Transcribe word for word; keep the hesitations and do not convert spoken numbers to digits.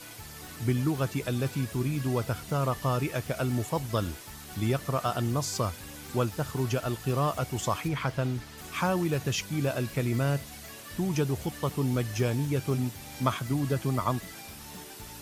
باللغة التي تريد وتختار قارئك المفضل ليقرأ النص ولتخرج القراءة صحيحة. حاول تشكيل الكلمات. توجد خطة مجانية محدودة عن